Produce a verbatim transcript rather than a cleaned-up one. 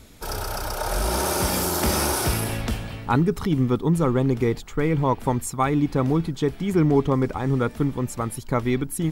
Angetrieben wird unser Renegade Trailhawk vom zwei Liter Multijet Dieselmotor mit hundertfünfundzwanzig Kilowatt bzw.